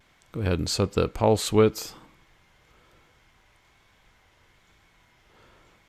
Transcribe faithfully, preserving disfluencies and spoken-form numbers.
Go ahead and set the pulse width.